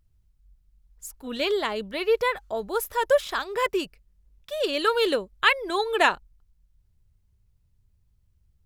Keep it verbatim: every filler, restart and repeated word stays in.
স্কুলের লাইব্রেরিটার অবস্থা তো সাঙ্ঘাতিক। কি এলোমেলো আর নোংরা!